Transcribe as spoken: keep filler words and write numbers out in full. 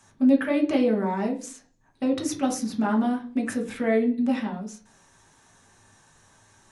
When the great day arrives, Lotus Blossom's mama makes a throne in the house.